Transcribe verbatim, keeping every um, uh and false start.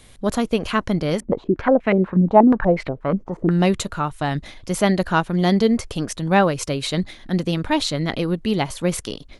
What I think happened is that she telephoned from the General Post Office to some motor car firm to send a car from London to Kingston railway station under the impression that it would be less risky.